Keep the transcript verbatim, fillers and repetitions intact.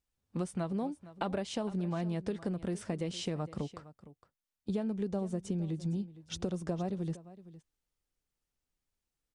В основном, обращал внимание только на происходящее вокруг. Я наблюдал за теми людьми, что разговаривали